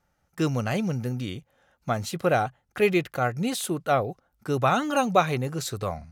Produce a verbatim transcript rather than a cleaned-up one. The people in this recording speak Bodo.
गोमोनाय मोनदों दि मानसिफोरा क्रेडिट कार्डनि सुतआव गोबां रां बाहायनो गोसो दं।